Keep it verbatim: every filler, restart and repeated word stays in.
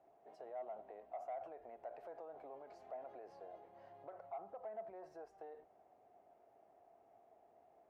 చేయాలంటే ఆ శాటిలైట్ని thirty five thousand kilometres పైన ప్లేస్ చేయాలి. బట్ అంత పైన ప్లేస్ చేస్తే